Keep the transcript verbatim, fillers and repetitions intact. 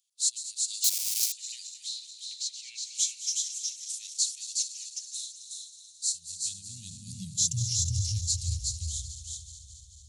Some had been ruined by the extortion of tax gags users.